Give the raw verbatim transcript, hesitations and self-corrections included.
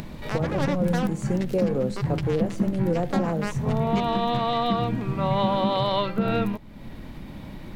quatre coma vint-i-cinc euros, que podrà ser millorat a l'alça.